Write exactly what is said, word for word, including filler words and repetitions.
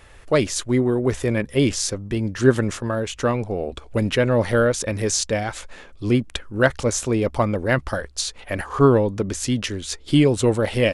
Twice we were within an ace of being driven from our stronghold when General Harris and his staff leaped recklessly upon the ramparts and hurled the besiegers heels over head